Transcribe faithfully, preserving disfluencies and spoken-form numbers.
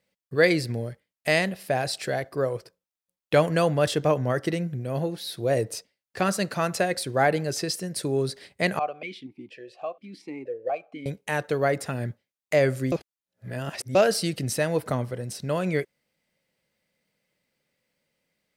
raise more, and fast-track growth. Don't know much about marketing? No sweat. Constant Contact's writing assistant tools and automation features help you say the right thing at the right time every time. Plus, you can send with confidence, knowing your